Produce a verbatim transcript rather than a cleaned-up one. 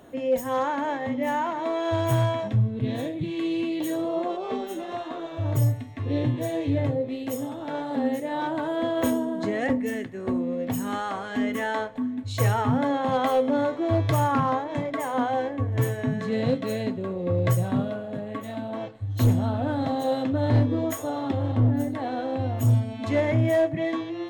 विहारा मुरलीलोला हृदय विहारा जगदोधारा श्याम गोपाला जगदोधारा श्याम गोपाला जय वृंदावन